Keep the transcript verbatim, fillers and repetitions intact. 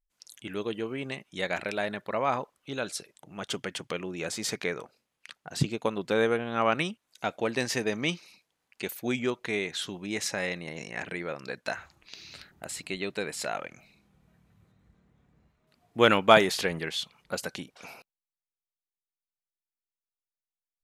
Y luego yo vine y agarré la N por abajo y la alcé con macho pecho peludo y así se quedó. Así que cuando ustedes vengan a Baní, acuérdense de mí, que fui yo que subí esa N ahí arriba donde está. Así que ya ustedes saben. Bueno, bye strangers. Hasta aquí.